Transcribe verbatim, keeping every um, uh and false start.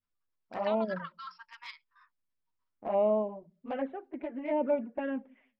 وبتاخد اه. دراسة كمان. اه، ما انا شفت كده ليها برضه فعلا